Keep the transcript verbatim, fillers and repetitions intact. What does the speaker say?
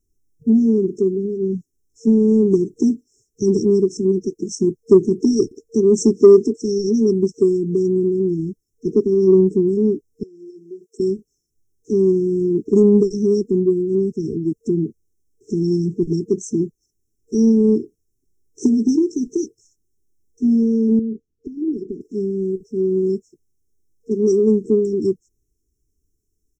Hmm, betul banget. Hmm, berarti untuk nge-reksana itu kita risiko itu kayaknya lebih ke bangunannya, tapi kalau lingkungan lebih ke eh, limbahnya, pembuangannya kayak gitu. Kalau yang aku dapat sih eh, sebenarnya kakak eh, tahu nggak Kak, eh, kalau karena lingkungan itu